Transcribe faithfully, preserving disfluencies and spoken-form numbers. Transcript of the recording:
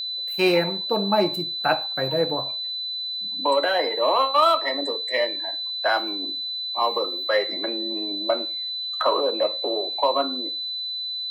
แทนต้นไม้ที่ตัดไปได้บ่บ่ได้ดอกให้มันทดแทนฮะตามเอาเบิ่งไปนี่มันมันเขาเอิ้นว่าปลูกพอมัน